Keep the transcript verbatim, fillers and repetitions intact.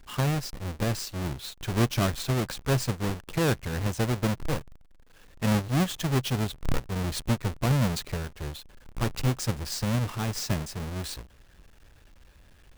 highest and best use to which our so expressive word character has ever been put, and the use to which it is put when we speak of Bunyan's characters partakes of the same high sense and usage.